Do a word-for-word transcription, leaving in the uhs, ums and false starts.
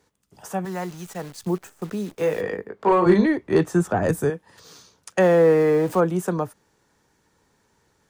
Og så vil jeg lige tage en smut forbi øh, på en ny øh, tidsrejse, øh, for ligesom at